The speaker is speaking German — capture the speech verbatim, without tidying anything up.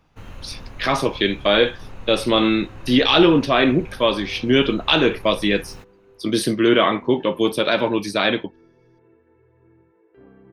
Krass auf jeden Fall, dass man die alle unter einen Hut quasi schnürt und alle quasi jetzt so ein bisschen blöder anguckt, obwohl es halt einfach nur diese eine Gruppe